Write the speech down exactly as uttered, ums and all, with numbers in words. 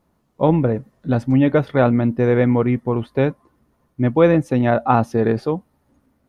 hombre, las muñecas realmente deben morir por usted. ¿ me puede enseñar a hacer eso?